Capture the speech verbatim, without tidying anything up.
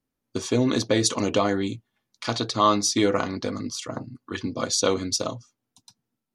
The film is based on a diary, "Catatan Seorang Demonstran", written by Soe himself.